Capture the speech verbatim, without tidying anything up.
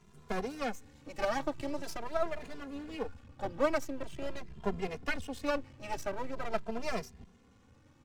tareas y trabajos que hemos desarrollado en la región del Biobío, con buenas inversiones, con bienestar social y desarrollo para las comunidades.